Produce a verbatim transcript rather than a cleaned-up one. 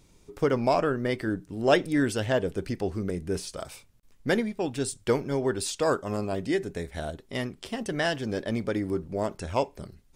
put a modern maker light years ahead of the people who made this stuff. Many people just don't know where to start on an idea that they've had and can't imagine that anybody would want to help them.